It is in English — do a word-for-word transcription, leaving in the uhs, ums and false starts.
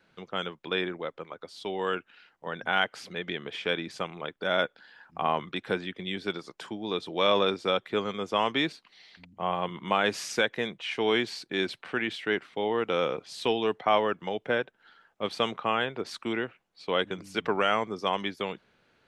some kind of bladed weapon like a sword or an axe, maybe a machete, something like that, um, because you can use it as a tool as well as uh, killing the zombies. Um, my second choice is pretty straightforward, a solar-powered moped of some kind, a scooter, so I can zip around. The zombies don't